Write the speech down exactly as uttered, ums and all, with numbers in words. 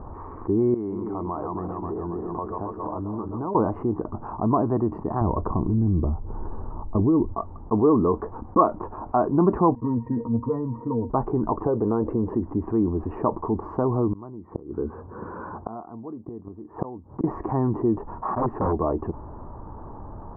think I might have mentioned it in this podcast, but I'm not, no, actually, I might have edited it out, I can't remember. I will I will look, but uh, number twelve Brew Street on the ground floor back in October nineteen sixty-three was a shop called Soho Money Savers, uh, and what it did was it sold discounted household items.